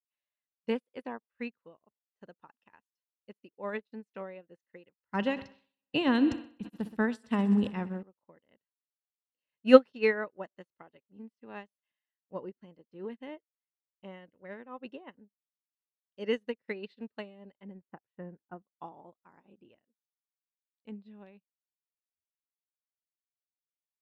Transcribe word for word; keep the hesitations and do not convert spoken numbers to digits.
This is our prequel to the podcast. It's the origin story of this creative project, and it's the first time we ever recorded. You'll hear what this project means to us, what we plan to do with it, and where it all began. It is the creation plan and inception of all our ideas. Enjoy.